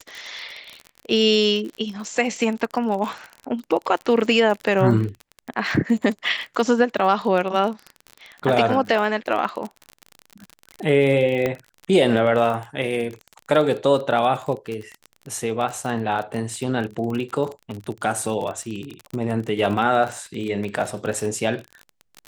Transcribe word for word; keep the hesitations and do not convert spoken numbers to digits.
y, y no sé, siento como un poco aturdida, pero Mm, cosas del trabajo, ¿verdad? ¿A ti cómo claro. te va en el trabajo? Eh, bien, la verdad. Eh, creo que todo trabajo que se basa en la atención al público, en tu caso así mediante llamadas y en mi caso presencial,